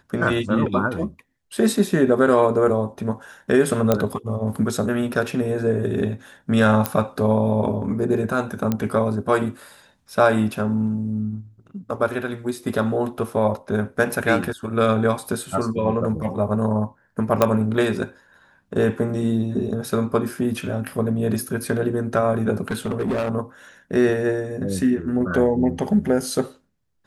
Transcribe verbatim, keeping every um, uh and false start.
Ah, Quindi meno male. sì, sì, sì, davvero, davvero ottimo. E io sono andato con, con questa mia amica cinese e mi ha fatto vedere tante, tante cose. Poi, sai, c'è un- una barriera linguistica molto forte. Pensa che anche Sì, sul, le hostess sul volo non assolutamente. parlavano, non parlavano inglese. E quindi è stato un po' difficile anche con le mie restrizioni alimentari, dato che sono vegano. E Eh sì, sì, molto, immagino. molto complesso.